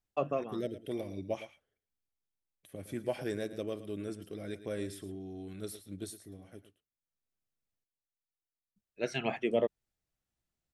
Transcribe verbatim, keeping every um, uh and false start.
اه طبعا. كلها بتطل على البحر. ففي البحر هناك ده برضه الناس بتقول عليه كويس، والناس بتنبسط اللي راحته. لازم الواحد يجرب.